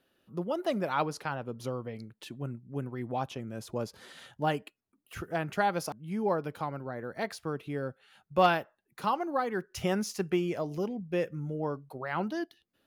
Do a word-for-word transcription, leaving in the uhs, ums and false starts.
The one thing that I was kind of observing to when, when rewatching this was like, and Travis, you are the Kamen Rider expert here, but Kamen Rider tends to be a little bit more grounded